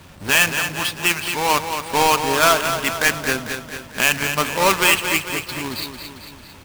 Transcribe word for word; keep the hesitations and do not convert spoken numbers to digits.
then the Muslims fought for their independence, and we must always speak the truth.